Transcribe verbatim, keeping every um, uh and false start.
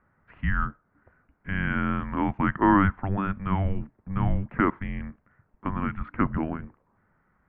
here. And I was like, alright, for Lent, no, no caffeine. And then I just kept going.